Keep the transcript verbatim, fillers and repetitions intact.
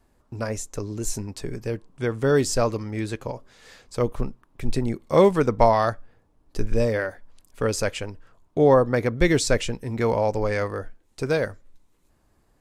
nice to listen to. They're they're very seldom musical. So con- continue over the bar to there for a section, or make a bigger section and go all the way over to there.